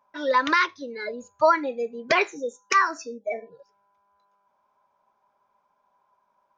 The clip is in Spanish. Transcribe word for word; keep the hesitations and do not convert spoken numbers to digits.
La máquina dispone de diversos estados internos.